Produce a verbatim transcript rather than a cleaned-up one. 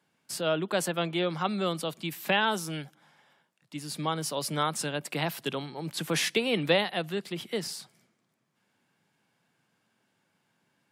Das Lukas-Evangelium haben wir uns auf die Fersen dieses Mannes aus Nazareth geheftet, um, um zu verstehen, wer er wirklich ist.